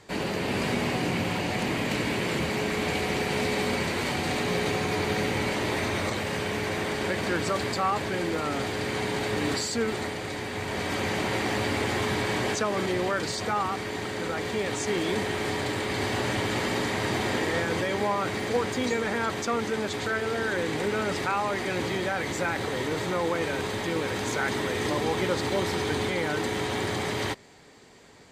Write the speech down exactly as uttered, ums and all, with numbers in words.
Victor's up top in, uh, in the suit, telling me where to stop because I can't see. And they want fourteen and a half tons in this trailer, and who knows how are you going to do that exactly. There's no way to do it exactly, but we'll get as close as we can.